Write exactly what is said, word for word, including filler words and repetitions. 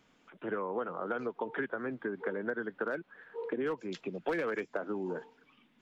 pero bueno, hablando concretamente del calendario electoral, creo que, que no puede haber estas dudas.